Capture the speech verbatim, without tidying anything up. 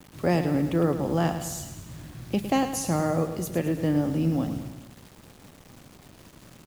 bread are endurable less. A fat sorrow is better than a lean one.